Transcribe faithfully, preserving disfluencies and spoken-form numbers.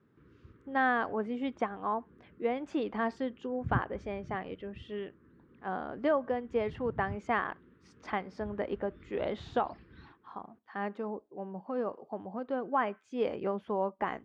那我继续讲哦，缘起它是诸法的现象，也就是呃六根接触当下产生的一个觉受。好，它就我们会有我们会对外界有所感